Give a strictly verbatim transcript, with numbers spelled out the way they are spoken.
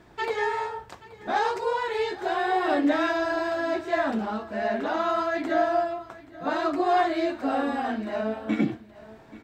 Bagori kana